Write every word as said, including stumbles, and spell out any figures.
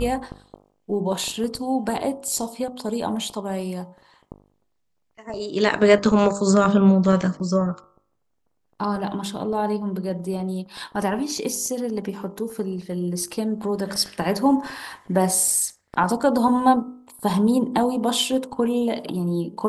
وبشرته بقت صافية بطريقة مش طبيعية. ده حقيقي، لا بجد هم فظاع في الموضوع ده، فظاع. اه لا ما شاء الله عليهم بجد يعني. ما تعرفيش ايه السر اللي بيحطوه في ال في السكين برودكتس بتاعتهم، بس اعتقد هم فاهمين قوي بشرة كل يعني